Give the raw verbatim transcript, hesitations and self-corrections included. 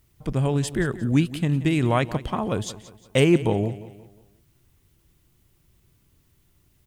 of the Holy Spirit, we can be like Apollos, able